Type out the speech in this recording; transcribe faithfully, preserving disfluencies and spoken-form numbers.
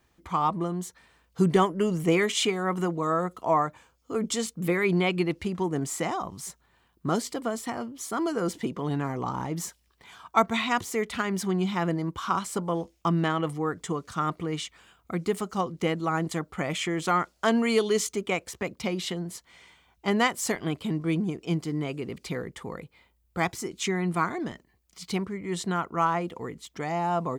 problems, who don't do their share of the work, or who are just very negative people themselves. Most of us have some of those people in our lives. Or perhaps there are times when you have an impossible amount of work to accomplish, or difficult deadlines or pressures, or unrealistic expectations. And that certainly can bring you into negative territory. Perhaps it's your environment. The temperature is not right, or it's drab, or